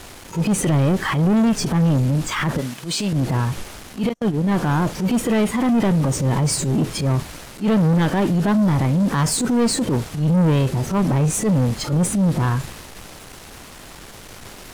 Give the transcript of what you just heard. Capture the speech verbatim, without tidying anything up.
북이스라엘 갈릴리 지방에 있는 작은 도시입니다. 이래서 요나가 북이스라엘 사람이라는 것을 알 수 있지요. 이런 요나가 이방 나라인 아수르의 수도 니느웨에 가서 말씀을 전했습니다.